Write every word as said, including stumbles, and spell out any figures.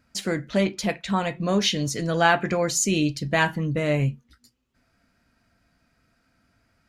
transferred plate tectonic motions in the Labrador Sea to Baffin Bay.